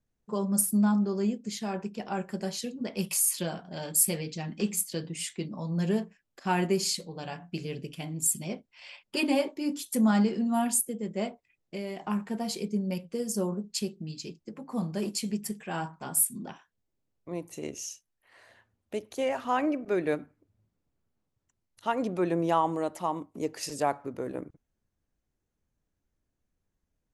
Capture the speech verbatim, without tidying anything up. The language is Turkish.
olmasından dolayı dışarıdaki arkadaşlarımı da ekstra e, sevecen, ekstra düşkün, onları kardeş olarak bilirdi kendisine. Gene büyük ihtimalle üniversitede de e, arkadaş edinmekte zorluk çekmeyecekti. Bu konuda içi bir tık rahattı aslında. Müthiş. Peki hangi bölüm, hangi bölüm Yağmur'a tam yakışacak bir bölüm?